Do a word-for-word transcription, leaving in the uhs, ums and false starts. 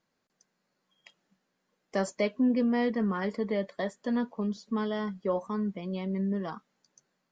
Das Deckengemälde malte der Dresdener Kunstmaler Johann Benjamin Müller.